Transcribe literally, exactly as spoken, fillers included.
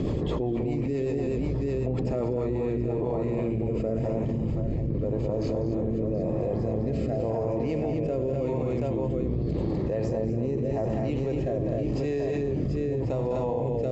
تولید محتوای فرهنگی برای فضای در زمینه فراوری محتواهای محتواهای در زمینه تبلیغ و ترویج محتوا